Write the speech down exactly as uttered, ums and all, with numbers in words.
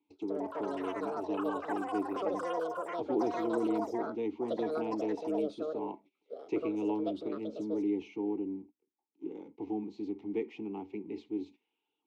to win the corner that is unlikely to visit him. I thought this was a really important day for Enzo Fernandez. He needs to start ticking along and putting in some really assured and uh, performances of conviction, and I think this was